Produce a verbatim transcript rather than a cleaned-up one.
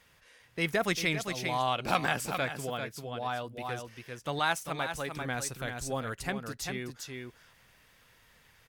They've definitely changed definitely a changed lot about Mass Effect Mass one. Effect it's one. wild, it's wild because, because the last time I played through Mass Effect one or attempted to,